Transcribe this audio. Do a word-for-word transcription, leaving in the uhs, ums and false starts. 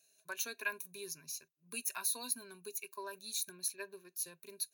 большой тренд в бизнесе. Быть осознанным, быть экологичным, исследовать принцип